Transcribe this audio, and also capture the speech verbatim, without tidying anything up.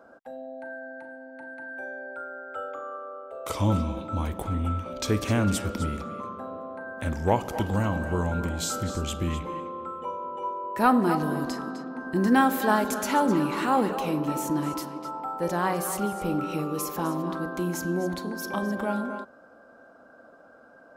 Come, my queen, take hands with me, and rock the ground whereon these sleepers be. Come, my lord, and in our flight tell me how it came this night that I sleeping here was found with these mortals on the ground.